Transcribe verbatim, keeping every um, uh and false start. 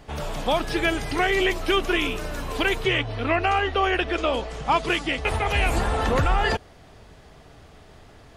Portugal trailing two three. Free kick Ronaldo എടുക്കുന്നു. ആ free kick സമയം റൊണാൾഡോ